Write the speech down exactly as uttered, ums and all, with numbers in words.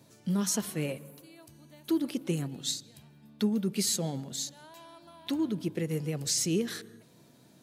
Nossa fé, tudo que temos, tudo que somos, tudo que pretendemos ser,